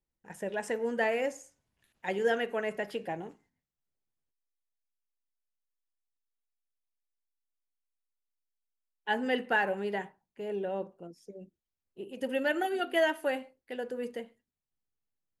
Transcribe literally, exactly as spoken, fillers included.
Hacer la segunda es, ayúdame con esta chica, ¿no? Hazme el paro, mira, qué loco, sí. ¿Y, y tu primer novio qué edad fue que lo tuviste?